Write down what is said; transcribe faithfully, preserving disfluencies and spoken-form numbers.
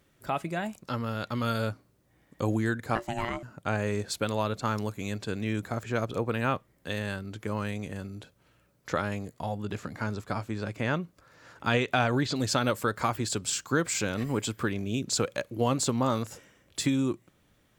Coffee guy? I'm a I'm a a weird coffee guy. I spend a lot of time looking into new coffee shops opening up and going and trying all the different kinds of coffees I can. I uh, recently signed up for a coffee subscription, which is pretty neat. So once a month, two